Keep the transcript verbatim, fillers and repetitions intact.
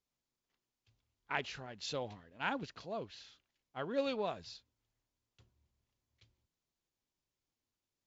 I tried so hard, and I was close. I really was.